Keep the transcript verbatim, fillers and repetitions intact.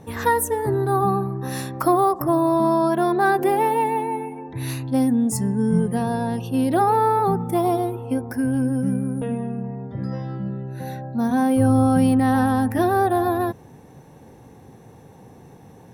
はずの心までレンズが拾ってゆく。迷いながら